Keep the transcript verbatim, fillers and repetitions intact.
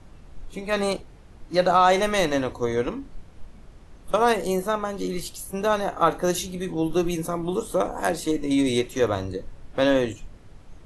Çünkü hani ya da aileme en öne koyuyorum. Sonra insan bence ilişkisinde hani arkadaşı gibi bulduğu bir insan bulursa her şey de iyi, yetiyor bence. Ben öyle